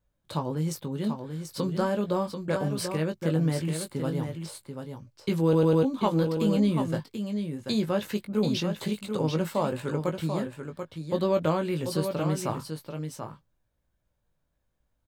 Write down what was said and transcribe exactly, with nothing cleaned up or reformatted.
tale historien, som der og da ble omskrevet til en mer lystig variant. I vår åren havnet ingen i Juve. Ivar fikk broren sin trygt over det farefulle partiet, og det var da lillesøstera mi sa: